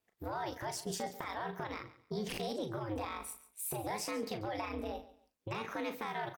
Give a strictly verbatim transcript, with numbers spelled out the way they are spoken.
وای کاش میشد فرار کنم. این خیلی گنده است. صداشم که بلنده. نکنه فرار